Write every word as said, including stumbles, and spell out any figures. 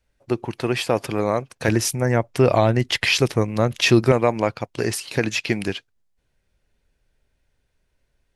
da kurtarışla hatırlanan, kalesinden yaptığı ani çıkışla tanınan çılgın adam lakaplı eski kaleci kimdir?